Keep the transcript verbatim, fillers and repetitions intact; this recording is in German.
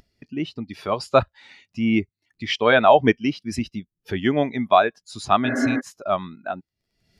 mit Licht und die Förster, die, die steuern auch mit Licht, wie sich die Verjüngung im Wald zusammensetzt. Ähm, an